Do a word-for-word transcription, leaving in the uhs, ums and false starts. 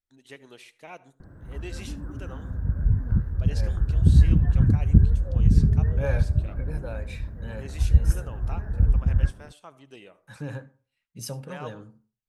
diagnosticado, não existe multa, não. Parece é. que, é um, que é um selo, que é um carimbo que te põe assim, acabou. É, assim, aqui, ó. É verdade. Não é, existe multa, não, tá? Você vai tomar remédio para a sua vida aí, ó. Isso é um problema.